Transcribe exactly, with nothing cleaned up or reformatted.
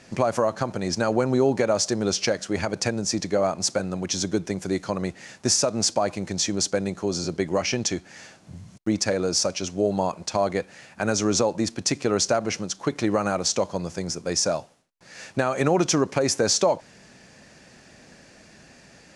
Apply for our companies. Now, when we all get our stimulus checks, we have a tendency to go out and spend them, which is a good thing for the economy. This sudden spike in consumer spending causes a big rush into retailers such as Walmart and Target, and as a result, these particular establishments quickly run out of stock on the things that they sell. Now, in order to replace their stock,